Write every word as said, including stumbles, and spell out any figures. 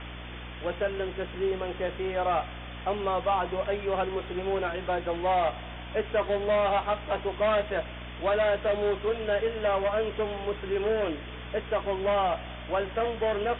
وسلم تسليما كثيرا. أما بعد، أيها المسلمون عباد الله، اتقوا الله حق تقاته ولا تموتن إلا وأنتم مسلمون. اتقوا الله ولتنظر نفس